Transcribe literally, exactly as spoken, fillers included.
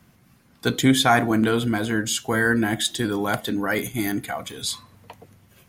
The two side windows measured square next to the left and right hand couches.